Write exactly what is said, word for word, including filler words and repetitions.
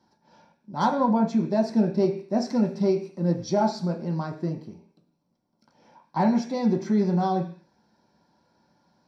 Now, I don't know about you, but that's going to take, that's going to take an adjustment in my thinking. I understand the tree of the knowledge.